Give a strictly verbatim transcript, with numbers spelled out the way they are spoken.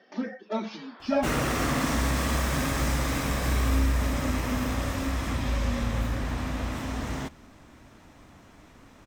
Quick ocean jump!